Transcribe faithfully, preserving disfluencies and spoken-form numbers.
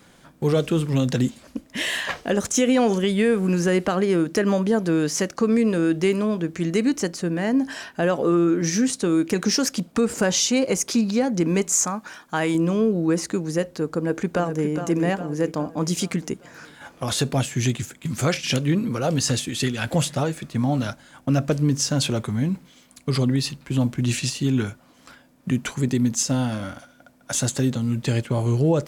Bonjour à tous, bonjour Nathalie. Alors Thierry Andrieux, vous nous avez parlé euh, tellement bien de cette commune euh, d'Hénon depuis le début de cette semaine. Alors euh, juste euh, quelque chose qui peut fâcher, est-ce qu'il y a des médecins à Hénon ou est-ce que vous êtes, comme la plupart, la des, plupart des, des maires, vous êtes en, en difficulté? Alors c'est pas un sujet qui, qui me fâche déjà d'une, voilà, mais c'est, c'est un constat, effectivement, on n'a on n'a pas de médecins sur la commune. Aujourd'hui c'est de plus en plus difficile de trouver des médecins euh, à s'installer dans nos territoires ruraux, à,